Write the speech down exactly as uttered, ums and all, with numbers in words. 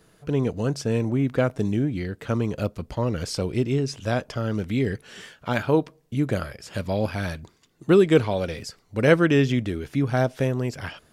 happening at once, and we've got the new year coming up upon us, so it is that time of year. I hope you guys have all had really good holidays. Whatever it is you do, if you have families, I